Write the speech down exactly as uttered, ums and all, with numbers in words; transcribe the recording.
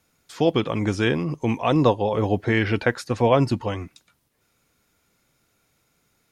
Vorbild angesehen, um andere europäische Texte voranzubringen.